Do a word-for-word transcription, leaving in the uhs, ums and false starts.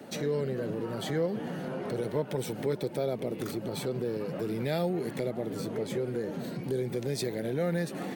Y la coordinación, pero después por supuesto está la participación de, del I N A U, está la participación de, de la Intendencia de Canelones.